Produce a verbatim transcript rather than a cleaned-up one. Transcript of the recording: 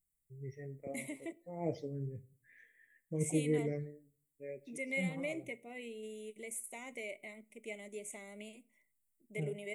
mi sembra per caso, quindi manco Sì, no. quella mi è Generalmente eccezionale. poi l'estate è anche piena di esami Mm. dell'università